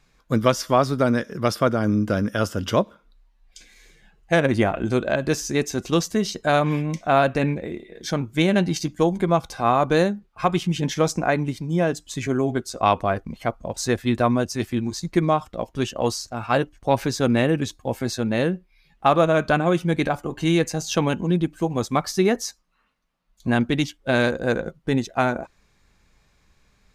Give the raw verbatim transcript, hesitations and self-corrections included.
Und was war so deine, was war dein, dein erster Job? Ja, das jetzt wird lustig, ähm, äh, denn schon während ich Diplom gemacht habe, habe ich mich entschlossen, eigentlich nie als Psychologe zu arbeiten. Ich habe auch sehr viel damals sehr viel Musik gemacht, auch durchaus halb professionell bis professionell. Aber dann habe ich mir gedacht, okay, jetzt hast du schon mal ein Unidiplom, was machst du jetzt? Und dann bin ich, äh, bin ich äh,